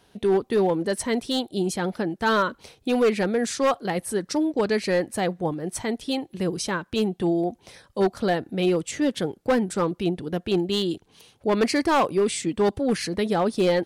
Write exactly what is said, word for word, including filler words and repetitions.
读对我们的餐厅影响很大，因为人们说来自中国的人在我们餐厅留下病毒。Oakland 没有确诊冠状病毒的病例。我们知道有许多不实的谣言